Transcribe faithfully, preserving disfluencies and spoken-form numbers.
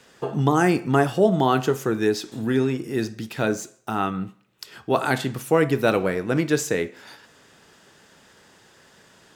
My my whole mantra for this really is because, um, well, actually, before I give that away, let me just say,